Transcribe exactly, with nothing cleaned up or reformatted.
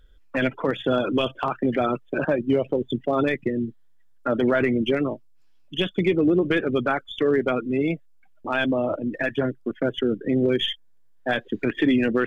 and of course, uh, love talking about uh, U F O Symphonic and uh, the writing in general. Just to give a little bit of a backstory about me, I'm uh, an adjunct professor of English at Pacific University